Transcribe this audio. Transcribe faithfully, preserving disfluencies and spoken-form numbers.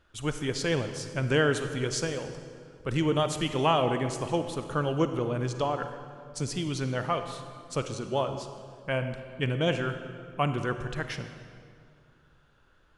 with the assailants, and theirs with the assailed. But he would not speak aloud against the hopes of Colonel Woodville and his daughter, since he was in their house, such as it was, and, in a measure, under their protection.